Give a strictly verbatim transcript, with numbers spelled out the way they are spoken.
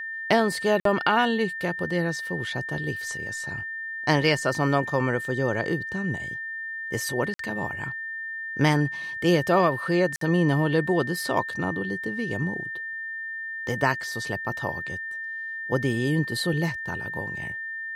önskar jag dem all lycka på deras fortsatta livsresa. En resa som de kommer att få göra utan mig. Det är så det ska vara. Men det är ett avsked som innehåller både saknad och lite vemod. Det är dags att släppa taget. Och det är ju inte så lätt alla gånger.